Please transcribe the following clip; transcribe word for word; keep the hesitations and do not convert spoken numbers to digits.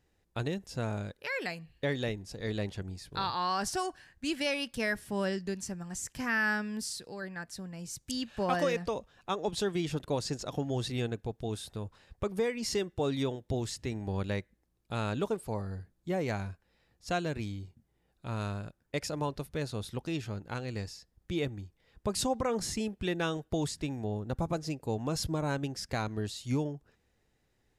Ano yan? Sa airline. Airline. Sa airline siya mismo. Oo. So, be very careful dun sa mga scams or not so nice people. Ako ito, ang observation ko, since ako mostly yung nagpo-post, no, pag very simple yung posting mo, like, uh, looking for, yaya, salary, uh, X amount of pesos, location, Angeles, P M me. Pag sobrang simple ng posting mo, napapansin ko, mas maraming scammers yung